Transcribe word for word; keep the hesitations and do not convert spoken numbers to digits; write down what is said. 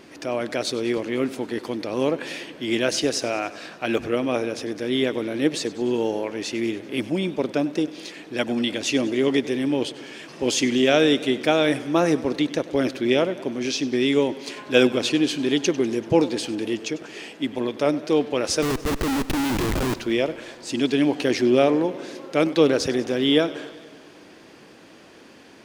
Estaba el caso de Diego Riolfo, que es contador, y gracias a, a los programas de la Secretaría con la ANEP se pudo recibir. Es muy importante la comunicación. Creo que tenemos posibilidad de que cada vez más deportistas puedan estudiar. Como yo siempre digo, la educación es un derecho, pero el deporte es un derecho. Y por lo tanto, por hacer deporte no tienen que dejar de estudiar, sino tenemos que ayudarlo, tanto de la Secretaría